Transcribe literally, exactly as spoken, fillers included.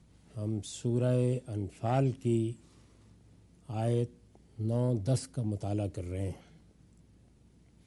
हम सूरह अनफाल की आयत नौ दस का मुताला कर रहे हैं।